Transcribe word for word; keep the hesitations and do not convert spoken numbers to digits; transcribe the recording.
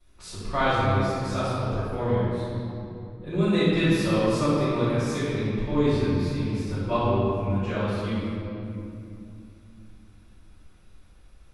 surprisingly successful performers. And when they did so, something like a sickening poison seems to bubble within the jealous youth.